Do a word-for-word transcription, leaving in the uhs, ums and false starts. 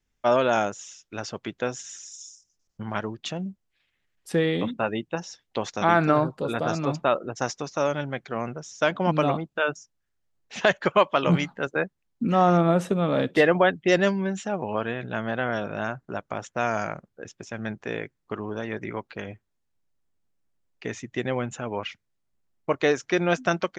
probado las, las sopitas Maruchan, Sí. tostaditas, Ah, tostaditas, no, las tostada has no. tostado, las has tostado en el microondas, saben como a No, palomitas, saben como a no, palomitas, ¿eh? no, no, no, ese no lo he hecho. Tienen buen, tienen buen sabor, ¿eh? La mera verdad, la pasta, especialmente cruda, yo digo que, que sí tiene buen sabor, porque es que no es tanto